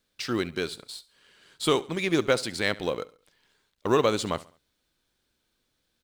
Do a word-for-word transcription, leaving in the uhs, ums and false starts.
true in business. So let me give you the best example of it. I wrote about this in my